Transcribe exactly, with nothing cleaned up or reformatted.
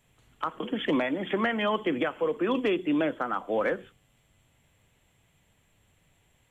Αυτό τι σημαίνει? Σημαίνει ότι διαφοροποιούνται οι τιμές αναχώρες